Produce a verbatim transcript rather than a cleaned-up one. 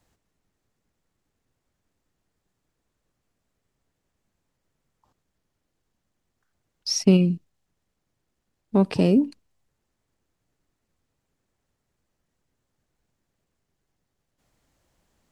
Sí, ok.